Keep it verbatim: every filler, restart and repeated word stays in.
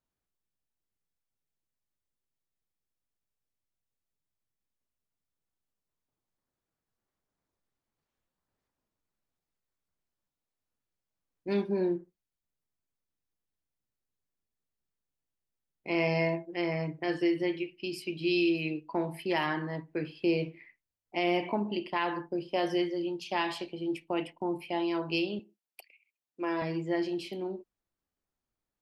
Uhum. É, é, às vezes é difícil de confiar, né? Porque é complicado, porque às vezes a gente acha que a gente pode confiar em alguém, mas a gente não